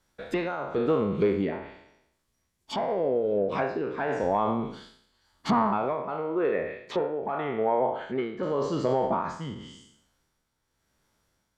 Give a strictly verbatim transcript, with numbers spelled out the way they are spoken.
这个分做两杯去啊，吼，还是拍手啊，哈，然后韩国队嘞，透过翻译模讲，你这个是什么把戏？